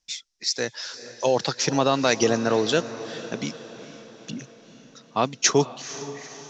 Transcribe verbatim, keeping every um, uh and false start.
İşte ortak firmadan da gelenler olacak. Ya bir, bir- abi çok